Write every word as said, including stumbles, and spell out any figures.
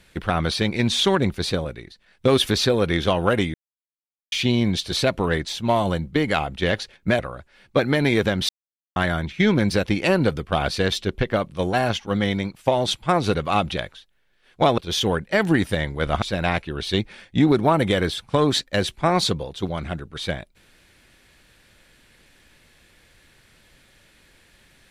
promising in sorting facilities. Those facilities already use machines to separate small and big objects, et cetera, but many of them rely on humans at the end of the process to pick up the last remaining false positive objects. While to sort everything with one hundred percent accuracy, you would want to get as close as possible to one hundred percent.